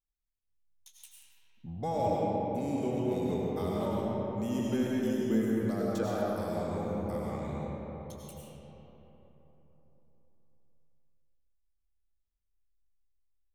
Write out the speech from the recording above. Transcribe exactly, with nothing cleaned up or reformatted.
Bọọlụ ndụ ndụ anọ n'ime igbe na-acha anụnụ anụnụ.